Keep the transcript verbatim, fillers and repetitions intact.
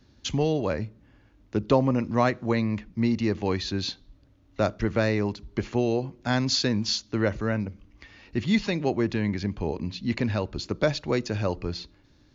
small way, the dominant right-wing media voices that prevailed before and since the referendum. If you think what we're doing is important, you can help us. The best way to help us